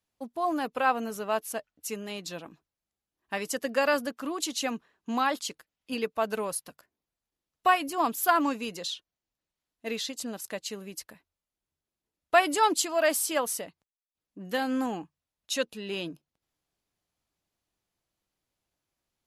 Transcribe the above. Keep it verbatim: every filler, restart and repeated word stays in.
полное право называться тинейджером. А ведь это гораздо круче, чем мальчик или подросток. «Пойдем, сам увидишь!» — решительно вскочил Витька. «Пойдем, чего расселся?» «Да ну, чё-то лень!»